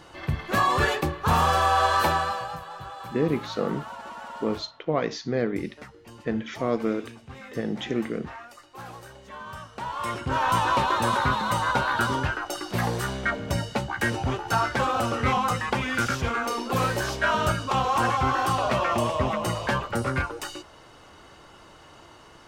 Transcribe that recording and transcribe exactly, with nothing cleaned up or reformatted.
Derrickson was twice married and fathered ten children.